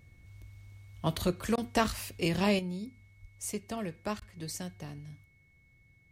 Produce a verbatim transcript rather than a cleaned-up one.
Entre Clontarf et Raeny s'étend le parc de Sainte-Anne.